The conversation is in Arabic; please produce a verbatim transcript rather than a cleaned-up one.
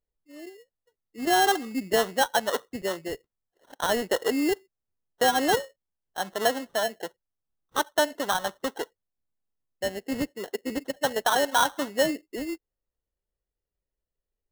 يا ربي دغدغ، انا اختي دغدغ. عايزه اقولك فعلا انت لازم تنكس، حتى انت مع نفسك، لان سيبك سيبك احنا بنتعامل معاك ازاي.